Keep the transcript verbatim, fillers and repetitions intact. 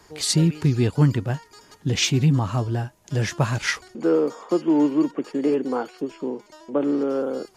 کیسې په یوې غونډې به له شعري محاوله لږ بهر شو. د ښځو حضور پکې ډېر محسوس و. بل